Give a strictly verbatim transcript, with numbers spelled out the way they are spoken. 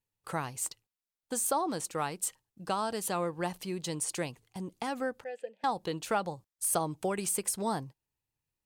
Christ. The psalmist writes, God is our refuge and strength, an ever-present help in trouble. Psalm forty-six one.